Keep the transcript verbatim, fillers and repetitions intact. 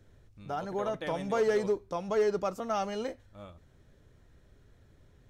దాన్ని కూడా తొంభై ఐదు తొంభై ఐదు పర్సెంట్ హామీల్ని